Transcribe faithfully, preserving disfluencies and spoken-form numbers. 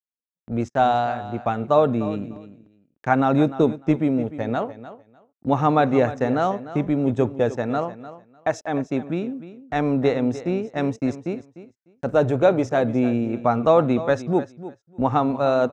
bisa dipantau di kanal YouTube T V Mu Channel, Muhammadiyah Channel, T V Mu Jogja Channel, S M T V, M D M C, M C C, serta juga bisa dipantau di Facebook Muhammad,